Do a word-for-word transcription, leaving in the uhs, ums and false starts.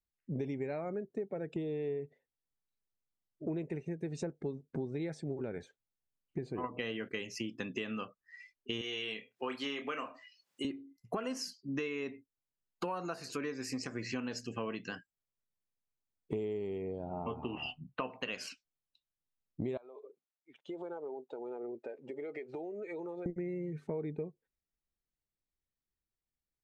deliberadamente para que una inteligencia artificial pod- podría simular eso. Pienso yo. Ok, ok, sí, te entiendo. Eh, oye, bueno, eh, ¿cuál es de todas las historias de ciencia ficción es tu favorita? Eh, uh, o tus top tres. Mira, lo, qué buena pregunta, buena pregunta. Yo creo que Dune es uno de mis favoritos.